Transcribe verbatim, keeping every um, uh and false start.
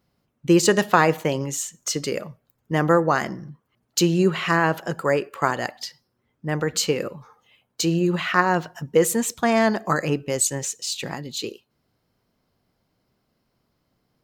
These are the five things to do. Number one, do you have a great product? Number two, do you have a business plan or a business strategy?